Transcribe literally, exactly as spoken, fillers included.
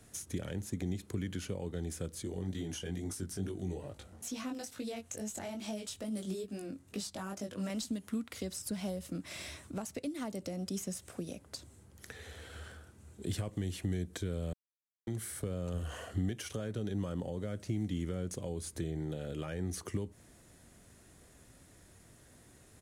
Das ist die einzige nicht politische Organisation, die einen ständigen Sitz in der UNO hat. Sie haben das Projekt Sei ein Held, Spende Leben gestartet, um Menschen mit Blutkrebs zu helfen. Was beinhaltet denn dieses Projekt? Ich habe mich mit äh, fünf äh, Mitstreitern in meinem Orga-Team, die jeweils aus den äh, Lions Club